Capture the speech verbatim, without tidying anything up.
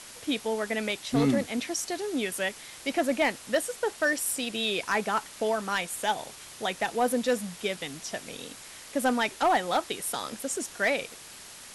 people were going to make children mm. interested in music, because again, this is the first C D I got for myself. Like, that wasn't just given to me, because I'm like, oh, I love these songs, this is great.